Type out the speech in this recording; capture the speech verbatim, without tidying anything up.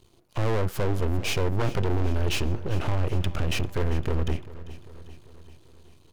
Irofulven showed rapid elimination and high interpatient variability.